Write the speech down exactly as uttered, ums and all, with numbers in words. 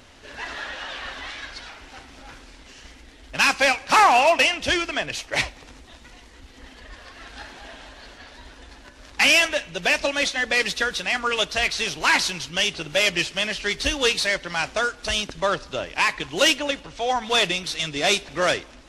And I felt called into the ministry. And the Bethel Missionary Baptist Church in Amarillo, Texas licensed me to the Baptist ministry two weeks after my thirteenth birthday. I could legally perform weddings in the eighth grade.